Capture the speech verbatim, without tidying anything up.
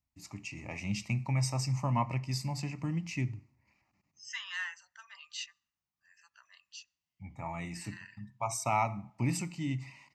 discutir. A gente tem que começar a se informar para que isso não seja permitido. Sim, é, exatamente. Exatamente. Então é isso que tem que passar. Por isso que